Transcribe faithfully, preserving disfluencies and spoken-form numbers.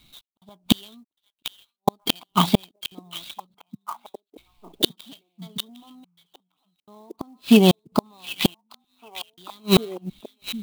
hace tiempo te hace no mucho y que en algún momento yo consideré como que había más